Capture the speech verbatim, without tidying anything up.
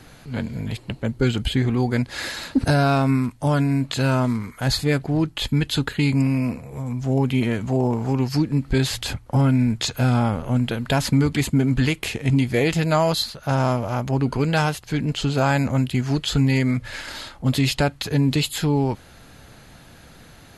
nicht eine böse Psychologin. ähm, und ähm, es wäre gut mitzukriegen, wo die, wo, wo du wütend bist und äh, und das möglichst mit dem Blick in die Welt hinaus, äh, wo du Gründe hast, wütend zu sein und die Wut zu nehmen und sie statt in dich zu